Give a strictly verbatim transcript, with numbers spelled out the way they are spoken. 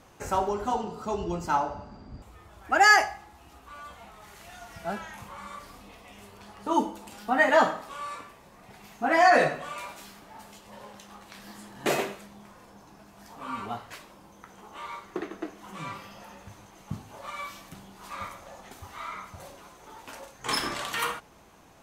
sáu bốn không không bốn sáu. Vào đây. Đấy. Tu, vào đây đâu? Vào đây ơi. Ngủ à?